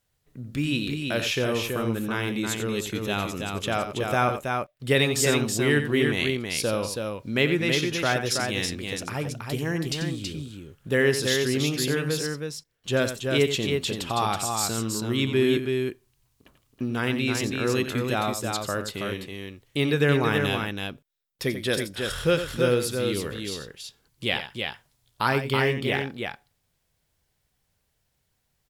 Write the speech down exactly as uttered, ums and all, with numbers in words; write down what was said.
be a show, a show from the nineties, nineties early two thousands, early without, without without getting, getting some, some weird remake. remake. So, so maybe they maybe should they try, should this, try again, this again because, because I guarantee, guarantee you there is a streaming, streaming service, service just, just itching, itching to toss, to toss some, some reboot, reboot nineties and early two thousands cartoon, cartoon into their into lineup, their lineup to, to just, just hook those, those viewers. viewers. Yeah, yeah. I guarantee, yeah. yeah.